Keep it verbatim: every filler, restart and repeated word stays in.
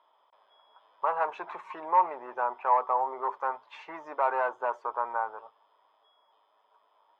من همیشه تو فیلم ها می دیدم که آدم ها می گفتن چیزی برای از دست دادن ندارم.